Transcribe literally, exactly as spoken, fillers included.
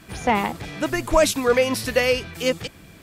percent. The big question remains today, if